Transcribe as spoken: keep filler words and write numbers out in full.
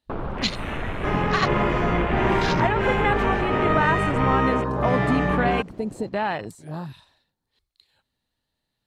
I don't think natural immunity lasts as long as old Deep Craig thinks it does.